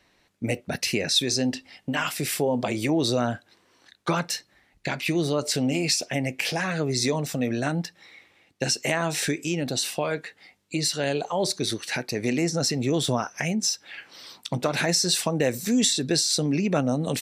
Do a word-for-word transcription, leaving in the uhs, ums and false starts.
mit Matthias. Wir sind nach wie vor bei Josua. Gott gab Josua zunächst eine klare Vision von dem Land, das er für ihn und das Volk Israel ausgesucht hatte. Wir lesen das in Josua eins und dort heißt es, von der Wüste bis zum Libanon und